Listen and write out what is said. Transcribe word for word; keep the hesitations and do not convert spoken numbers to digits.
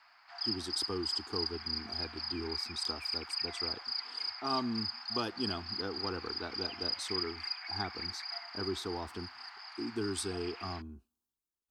he was exposed to COVID and had to deal with some stuff. That's that's right. Um, but you know, whatever. That that that sort of happens every so often. There's a um,